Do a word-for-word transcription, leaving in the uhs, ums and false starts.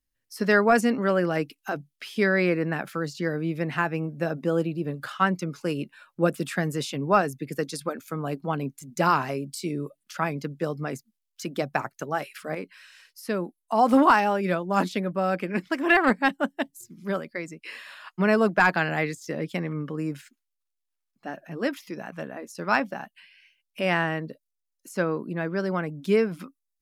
So there wasn't really like a period in that first year of even having the ability to even contemplate what the transition was, because I just went from like wanting to die to trying to build my, to get back to life, right? So all the while, you know, launching a book and like whatever, it's really crazy. When I look back on it, I just, I can't even believe that I lived through that, that I survived that. And so, you know, I really want to give